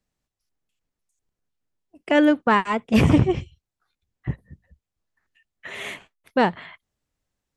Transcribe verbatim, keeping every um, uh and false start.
ก็ลูกบาสไงแบบ